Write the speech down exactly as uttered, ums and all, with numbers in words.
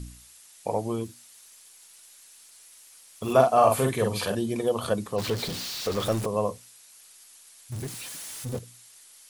موجود. لا آه، افريقيا مش خليج، اللي جاب الخليج في افريقيا، فدخلت غلط. لا.